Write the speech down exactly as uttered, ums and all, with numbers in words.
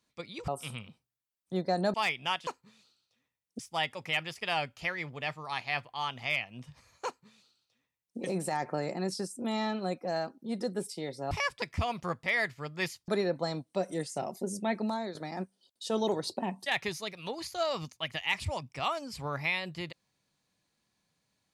But you, mm-hmm. you got no fight, not just. It's like, okay, I'm just gonna carry whatever I have on hand. Exactly, and it's just, man, like, uh, you did this to yourself. You have to come prepared for this. Nobody to blame but yourself. This is Michael Myers, man. Show a little respect. Yeah, because like most of like the actual guns were handed.